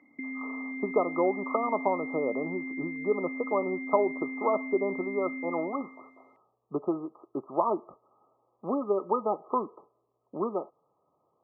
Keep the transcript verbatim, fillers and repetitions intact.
He's got a golden crown upon his head, and he's, he's given a sickle, and he's told to thrust it into the earth and reap, because it's, it's ripe. We're, the, we're that fruit. We're that